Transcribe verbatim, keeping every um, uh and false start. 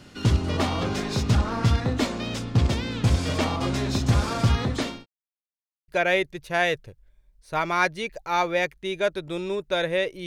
करैत छथि, सामाजिक आ व्यक्तिगत दुनू तरहे ई